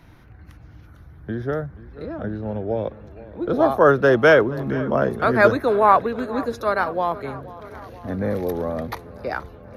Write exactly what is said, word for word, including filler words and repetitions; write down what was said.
Are you sure? Yeah. I just want to walk. It's our first day back. We need like. Okay, we can walk. We, we we can start out walking. And then we'll run. Yeah.